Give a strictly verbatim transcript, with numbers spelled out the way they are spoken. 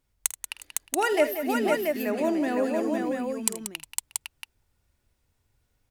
Wole fli le wo nɔewo yome.